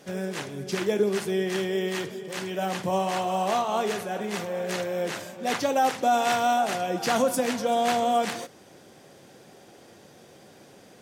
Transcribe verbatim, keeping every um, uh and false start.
که یه روزی میرم پای زریه لکه لبیک حسین جان.